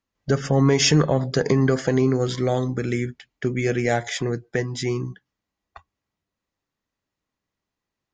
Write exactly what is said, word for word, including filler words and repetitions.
The formation of the indophenyl was long believed to be a reaction with benzene.